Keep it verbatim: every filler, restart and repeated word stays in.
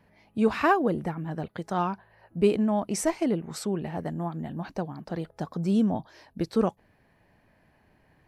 يحاول دعم هذا القطاع بأنه يسهل الوصول لهذا النوع من المحتوى عن طريق تقديمه بطرق